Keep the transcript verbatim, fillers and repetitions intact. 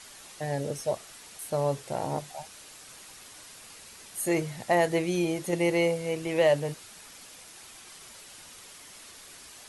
Eh, lo so, stavolta sì, eh, devi tenere il livello.